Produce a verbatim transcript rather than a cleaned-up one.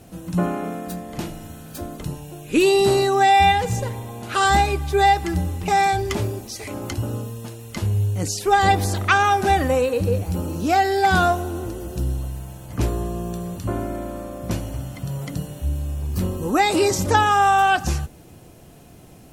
He wears high treble pants and stripes are really yellow. When he starts